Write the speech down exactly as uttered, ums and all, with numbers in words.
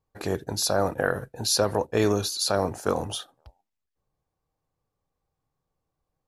decade in silent era in several A-list silent films.